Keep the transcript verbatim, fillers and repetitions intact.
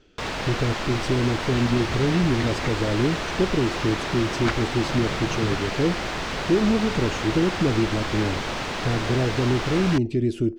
Итак, в Пенсионном фонде Украины рассказали, что происходит с пенсией после смерти человека, и он может рассчитывать на выплату. Как граждан Украины интересует